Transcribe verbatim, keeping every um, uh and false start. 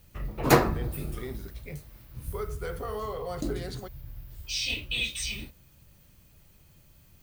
Tem trilhos aqui. Putz, daí foi uma experiência muito...